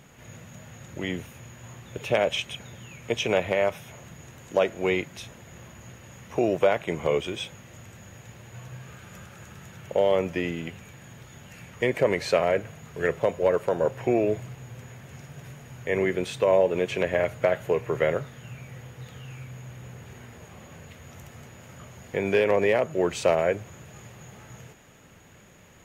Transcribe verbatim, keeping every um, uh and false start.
We've attached inch and a half lightweight pool vacuum hoses on the incoming side. We're going to pump water from our pool, and we've installed an inch and a half backflow preventer. And then on the outboard side,